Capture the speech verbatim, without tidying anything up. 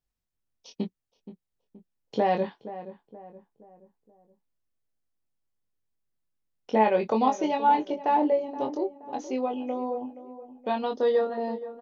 Claro, claro, claro, claro, claro. Claro, ¿y cómo se llamaba el que estabas leyendo tú? Así igual lo, lo anoto yo de...